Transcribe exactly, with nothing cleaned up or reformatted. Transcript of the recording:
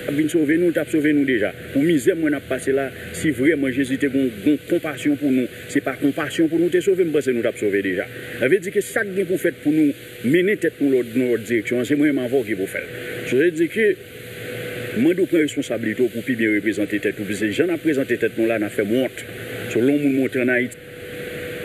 Vient sauver nous, t'a sauvé nous déjà. Pour misère moi n'a passé là, si vraiment Jésus était une compassion pour nous, c'est pas compassion pour nous te sauver, mais c'est nous t'a sauvé déjà. Ça veut dire que ça qui pour faire pour nous mener tête pour notre direction, c'est moi m'envoie qui pour faire. Je veux dire que moi dois prendre responsabilité pour bien représenter tête pour parce que j'en ai présenté tête nous là, n'a fait honte. Selon mon montre en Haïti.